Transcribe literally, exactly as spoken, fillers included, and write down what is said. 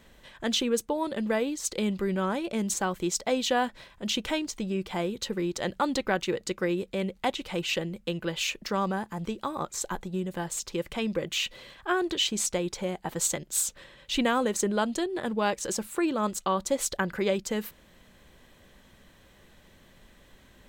And she was born and raised in Brunei in Southeast Asia, and she came to the U K to read an undergraduate degree in Education, English, Drama and the Arts at the University of Cambridge, and she's stayed here ever since. She now lives in London and works as a freelance artist and creative.